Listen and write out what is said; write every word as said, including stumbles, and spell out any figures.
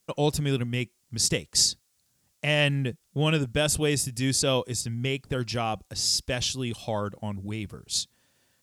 ultimately to make mistakes. And one of the best ways to do so is to make their job especially hard on waivers.